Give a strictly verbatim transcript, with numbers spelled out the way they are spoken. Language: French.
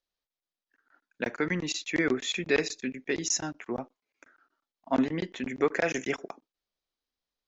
La commune est située au sud-est du pays saintois, en limite du bocage virois.